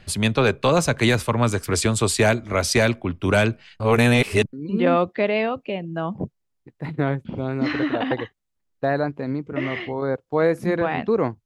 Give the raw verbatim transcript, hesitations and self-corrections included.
conocimiento de todas aquellas formas de expresión social, racial, cultural. Yo creo que no. No, no, no creo que la pegue. Está delante de mí, pero no puedo ver. ¿Puede ser el Bueno, futuro?